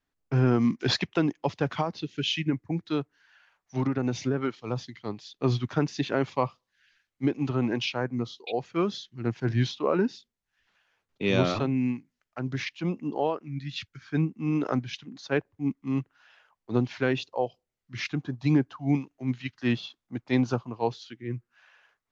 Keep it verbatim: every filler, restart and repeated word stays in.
Ähm, es gibt dann auf der Karte verschiedene Punkte, wo du dann das Level verlassen kannst. Also du kannst nicht einfach mittendrin entscheiden, dass du aufhörst, weil dann verlierst du alles. Du musst Ja. dann an bestimmten Orten dich befinden, an bestimmten Zeitpunkten und dann vielleicht auch bestimmte Dinge tun, um wirklich mit den Sachen rauszugehen.